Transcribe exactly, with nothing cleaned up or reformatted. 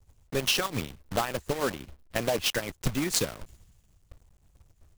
Then show me thine authority and thy strength to do so.